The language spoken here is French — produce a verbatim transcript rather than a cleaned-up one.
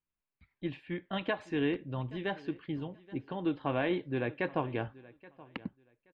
Il fut incarcéré dans diverses prisons et camps de travail de la katorga.